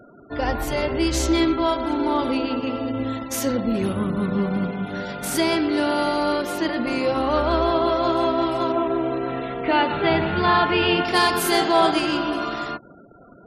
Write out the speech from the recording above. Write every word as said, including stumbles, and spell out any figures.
Kad se višnjem Bogu moli, Srbijo, zemljo Srbijo. Kad se slavi, kad se voli,